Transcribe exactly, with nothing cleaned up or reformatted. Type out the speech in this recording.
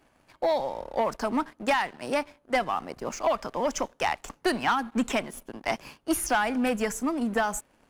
o ortamı germeye devam ediyor. Orta Doğu çok gergin. Dünya diken üstünde. İsrail medyasının iddiası